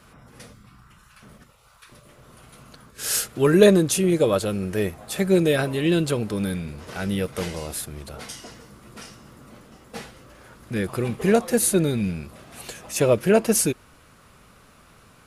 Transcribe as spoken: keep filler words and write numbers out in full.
원래는 취미가 맞았는데 최근에 한 일 년 정도는 아니었던 것 같습니다. 네, 그럼 필라테스는 제가 필라테스